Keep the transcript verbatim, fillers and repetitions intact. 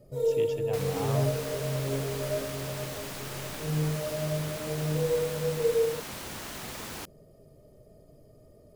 Sí, se llama...